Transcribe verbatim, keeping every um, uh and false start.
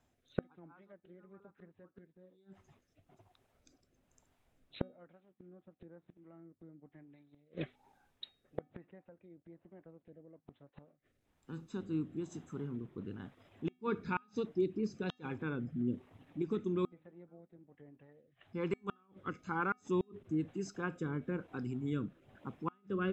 Sir company का trade भी तो फिर से फिर से सर अठारह सौ तीनों सर तेरह से कोई इम्पोर्टेंट नहीं है, बट पिछले साल के यूपीएससी में अठारह सौ तेरह वाला पूछा था। अच्छा तो यूपीएससी थोड़े हम लोग को देना है। लिखो अठारह सौ तैंतीस का चार्टर अधिनियम, लिखो तुम लोग। सर ये बहुत इम्पोर्टेंट है, हेडिंग बनाओ अठारह सौ तैंतीस का चार्टर अधिनियम। अब पॉइंट वाइज